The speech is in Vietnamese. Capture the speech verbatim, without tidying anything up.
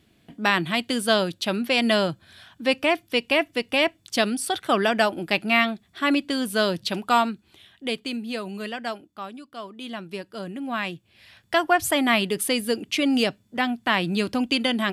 bản hai mươi tư giờ chấm vê en, w w w chấm xuất khẩu lao động gạch ngang hai mươi tư giờ chấm com để tìm hiểu người lao động có nhu cầu đi làm việc ở nước ngoài. Các website này được xây dựng chuyên nghiệp, đăng tải nhiều thông tin đơn hàng